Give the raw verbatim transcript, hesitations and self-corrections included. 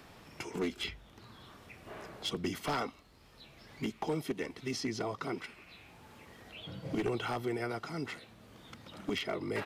to reach. So be firm, be confident. This is our country. We don't have any other country. We shall make